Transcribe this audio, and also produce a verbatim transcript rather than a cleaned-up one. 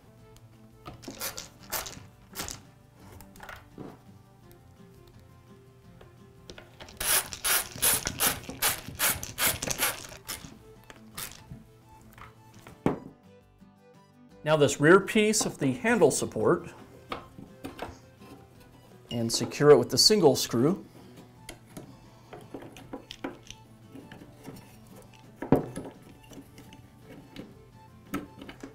Now this rear piece of the handle support, and secure it with the single screw.